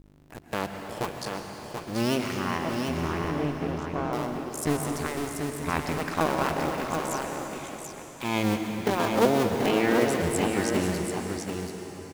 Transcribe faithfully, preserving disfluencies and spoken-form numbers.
At that point, we have finally baseball since the time since practically Colorado existed. And the old Bears and Zebras games